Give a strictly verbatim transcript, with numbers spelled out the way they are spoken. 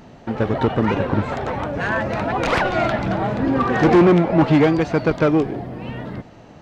Tacotorpa en Veracruz. Yo tengo un Mojiganga está tratado